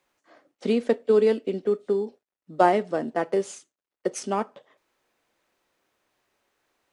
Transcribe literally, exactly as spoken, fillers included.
three factorial into two by one. That is, it's not